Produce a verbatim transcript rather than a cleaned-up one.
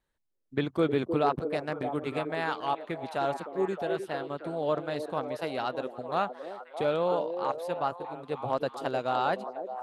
बिल्कुल बिल्कुल, आपका कहना बिल्कुल ठीक है। मैं आपके विचारों से पूरी तरह सहमत हूँ और मैं इसको हमेशा याद रखूंगा। चलो, आपसे बात करके मुझे बहुत अच्छा लगा आज।